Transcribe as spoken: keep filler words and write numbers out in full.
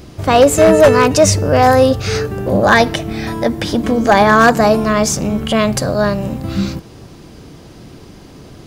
Faces, and I just really like the people they are. They're nice and gentle and